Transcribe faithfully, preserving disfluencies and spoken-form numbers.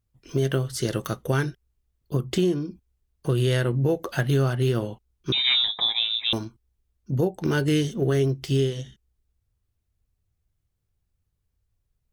mito cito ka kwan, otim oyero buk aryo aryo. Buk magi weng tye